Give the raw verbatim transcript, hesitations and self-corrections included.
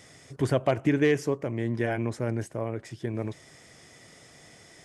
Pues a partir de eso también ya nos han estado exigiendo